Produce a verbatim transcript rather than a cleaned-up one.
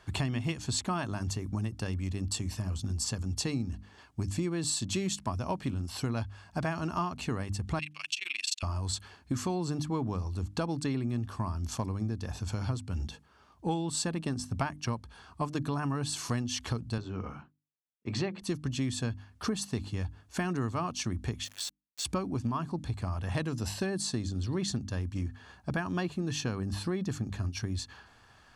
became a hit for Sky Atlantic when it debuted in two thousand seventeen, with viewers seduced by the opulent thriller about an art curator played by Julia Stiles who falls into a world of double-dealing and crime following the death of her husband, all set against the backdrop of the glamorous French Côte d'Azur. Executive producer Chris Thickier, founder of Archery Pictures, spoke with Michael Pickard ahead of the third season's recent debut about making the show in three different countries